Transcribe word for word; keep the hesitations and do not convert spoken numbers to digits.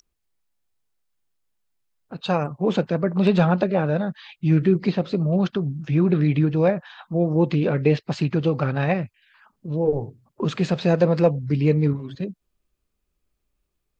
अच्छा, हो सकता है, बट मुझे जहां तक याद है ना, यूट्यूब की सबसे मोस्ट व्यूड वीडियो जो है वो वो थी डेस्पासीटो जो गाना है वो, उसके सबसे ज्यादा मतलब बिलियन में व्यूज थे.